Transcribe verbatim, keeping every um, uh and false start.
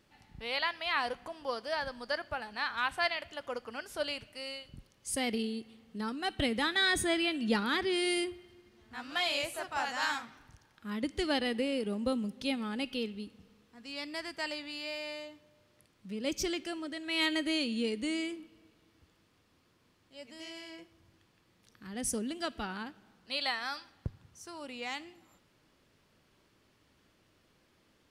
வேளாண்மையை அறுக்கும் போது அது முதற் பலனை ஆசாரிய இடத்துல கொடுக்கணும்னு சொல்லியிருக்கு. சரி, நம்ம பிரதான ஆசாரியன் யாரு? நம்ம ஏசப்பா தான். அடுத்து வர்றது ரொம்ப முக்கியமான கேள்வி. அது என்னது தலைவியே? விளைச்சலுக்கு முதன்மையானது எது? எது? அட சொல்லுங்கப்பா. நிலம், சூரியன்,